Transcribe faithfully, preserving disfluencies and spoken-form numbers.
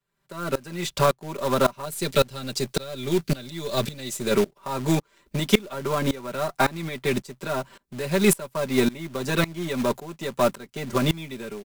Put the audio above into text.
ರಜನೀಶ್ ಠಾಕೂರ್ ಅವರ ಹಾಸ್ಯ ಪ್ರಧಾನ ಚಿತ್ರ ಲೂಟ್ನಲ್ಲಿಯೂ ಅಭಿನಯಿಸಿದರು ಹಾಗೂ ನಿಖಿಲ್ ಅಡ್ವಾಣಿಯವರ ಆನಿಮೇಟೆಡ್ ಚಿತ್ರ ದೆಹಲಿ ಸಫಾರಿಯಲ್ಲಿ ಬಜರಂಗಿ ಎಂಬ ಕೋತಿಯ ಪಾತ್ರಕ್ಕೆ ಧ್ವನಿ ನೀಡಿದರು.